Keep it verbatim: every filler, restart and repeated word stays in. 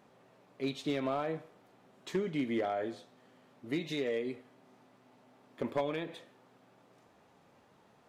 H D M I, two D V Is, V G A, component,